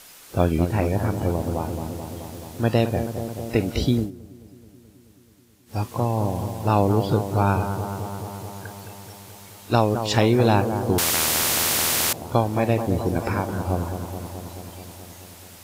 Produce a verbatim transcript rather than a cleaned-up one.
ตอนอยู่ที่ไทยก็ทำไปวันๆไม่ได้แบบเต็มที่แล้วก็เรารู้สึกว่าเราใช้เวลาตัวก็ไม่ได้เป็นคุณภาพเท่าไหร่